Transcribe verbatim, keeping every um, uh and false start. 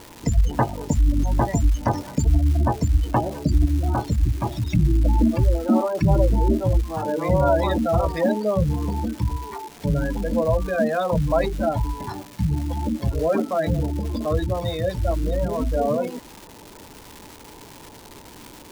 Ahí estaba haciendo con la gente de Colombia allá, los paisas, Wolfine, Saudito Miguel también, Joseador.